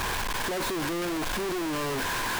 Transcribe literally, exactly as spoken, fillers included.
flushes during shooting or